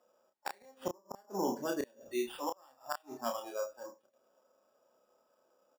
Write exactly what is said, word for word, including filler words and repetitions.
اگر شما فرد ممتازی هستید، شما راحت‌تر می‌توانید از